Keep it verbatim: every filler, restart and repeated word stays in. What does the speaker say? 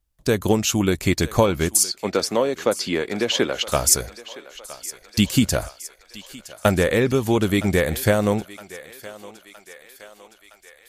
der Grundschule Käthe-Kollwitz und das neue Quartier in der Schillerstraße. Die Kita an der Elbe wurde wegen der Entfernung